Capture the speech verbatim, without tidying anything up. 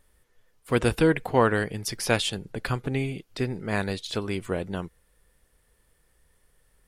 For the third quarter in succession, the company didn't manage to leave red numbers.